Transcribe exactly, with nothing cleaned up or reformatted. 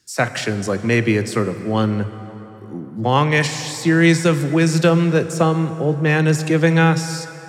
sections. Like maybe it's sort of one longish series of wisdom that some old man is giving us.